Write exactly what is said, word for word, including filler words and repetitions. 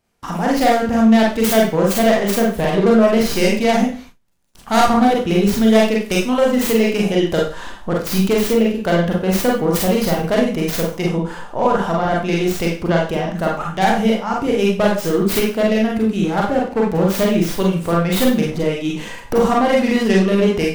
हमारे चैनल पे हमने आपके साथ बहुत सारा ऐसा वैल्यूएबल नॉलेज शेयर किया है। आप हमारे प्लेलिस्ट में जाकर टेक्नोलॉजी से लेके हेल्थ तक और जीके से लेके करंट अफेयर्स तक बहुत सारी जानकारी देख सकते हो। और हमारा प्लेलिस्ट एक पूरा ज्ञान का भंडार है, आप ये एक बार जरूर चेक कर लेना, क्योंकि यहाँ पे आपको बहुत सारी यूजफुल इंफॉर्मेशन मिल जाएगी। तो हमारे वीडियोस रेगुलरली